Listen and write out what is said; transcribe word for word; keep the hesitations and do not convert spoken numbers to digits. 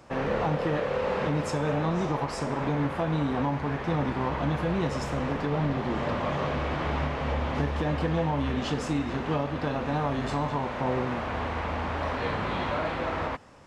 Anche inizio a avere, non dico forse problemi in famiglia, ma un pochettino dico, la mia famiglia si sta deteriorando tutto. Perché anche mia moglie dice sì, dice tu la tutela te ne vai, io sono solo paura.